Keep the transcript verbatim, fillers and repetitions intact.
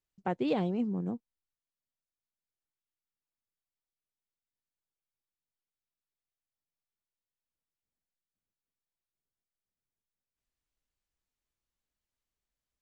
empatía ahí mismo, ¿no?